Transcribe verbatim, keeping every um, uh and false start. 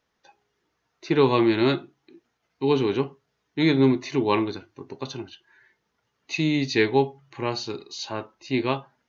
t로 가면은 이거죠, 그죠? 여기도 넣으면 t로 구하는 거죠. 또 똑같잖아요. t제곱 플러스 사 티가